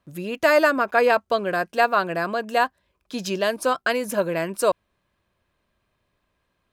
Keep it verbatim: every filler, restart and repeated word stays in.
वीट आयला म्हाका ह्या पंगडांतल्या वांगड्यांमदल्या किजिलांचो आनी झगड्यांचो.